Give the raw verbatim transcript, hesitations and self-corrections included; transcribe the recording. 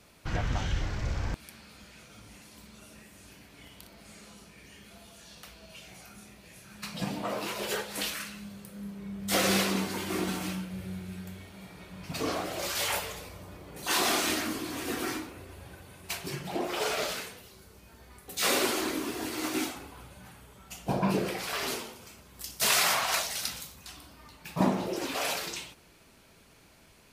that much.